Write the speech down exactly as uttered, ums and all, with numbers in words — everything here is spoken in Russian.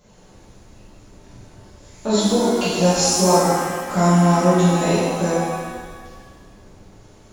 сборки для слага канала родина эп